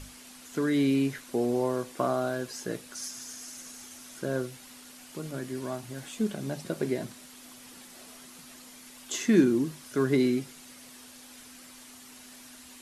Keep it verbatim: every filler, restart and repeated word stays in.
three, four, five, six, seven. What did I do wrong here? Shoot, I messed up again. Two, three,